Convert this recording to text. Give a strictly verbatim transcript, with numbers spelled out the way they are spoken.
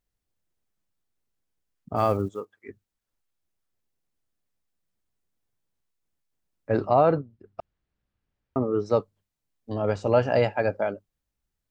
اه بالظبط كده. الارض بالظبط ما بيحصلهاش اي حاجه فعلا.